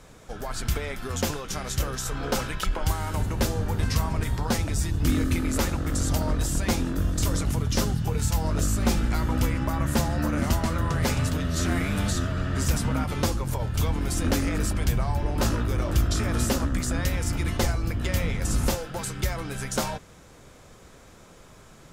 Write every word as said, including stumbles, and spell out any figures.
Watching Bad Girls Club, trying to stir some more. To keep our mind off the war with the drama they bring. Is it me or can these little bitches hard to sing? Searching for the truth, but it's hard to sing. I've been waiting by the phone, but it hardly rings with change. Cause that's what I've been looking for. Government said they had to spend it all on the hooker though. She had to sell a piece of ass to get a gallon of gas. Four bucks a gallon, it takes all.